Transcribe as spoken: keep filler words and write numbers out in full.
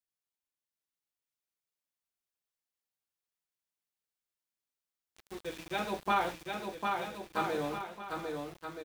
Delgado Park, Delgado Park, Cameron, Cameron, Cameron.